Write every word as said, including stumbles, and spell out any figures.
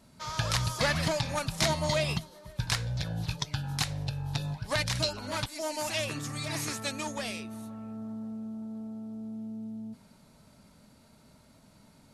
Red coat one formal eight. Red coat one formal eight. This is the new wave.